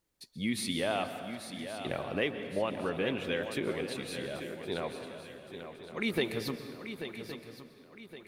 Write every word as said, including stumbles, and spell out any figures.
U C F, you know, and they want revenge there too against U C F. You know, what do you think? Because what do you think? What do you think?